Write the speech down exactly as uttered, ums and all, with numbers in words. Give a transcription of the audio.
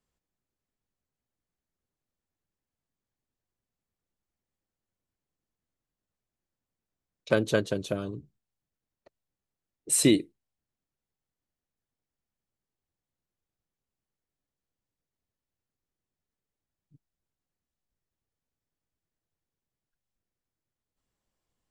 Chan, chan, chan, chan. Sí,